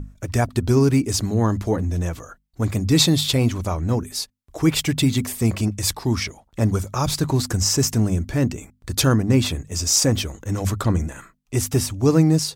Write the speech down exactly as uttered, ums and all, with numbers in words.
Adaptability is more important than ever. When conditions change without notice, quick strategic thinking is crucial. And with obstacles consistently impending, determination is essential in overcoming them. It's this willingness,